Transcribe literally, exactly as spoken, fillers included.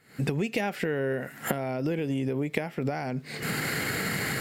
the week after, uh, literally the week after that,